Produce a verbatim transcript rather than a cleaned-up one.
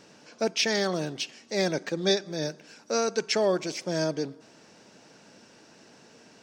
a challenge and a commitment. Uh, the charges found in